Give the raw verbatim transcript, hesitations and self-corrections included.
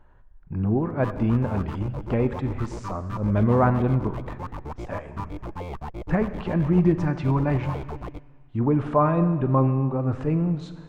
Nur ad-Din Ali gave to his son a memorandum book, saying, "Take and read it at your leisure. You will find, among other things,